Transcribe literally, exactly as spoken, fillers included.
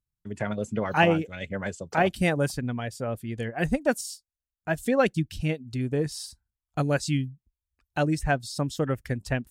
every time I listen to our pod I, when I hear myself talk. I can't listen to myself either. I think that's, I feel like you can't do this unless you at least have some sort of contempt